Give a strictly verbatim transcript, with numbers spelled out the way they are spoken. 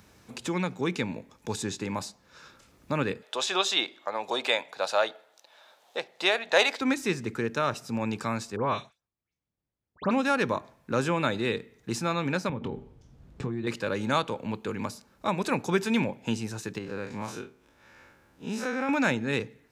貴重なご意見も募集しています。なのでどしどしあのご意見ください。でダイレクトメッセージでくれた質問に関しては、可能であればラジオ内でリスナーの皆様と共有できたらいいなと思っております。あもちろん個別にも返信させていただきます。インスタグラム内で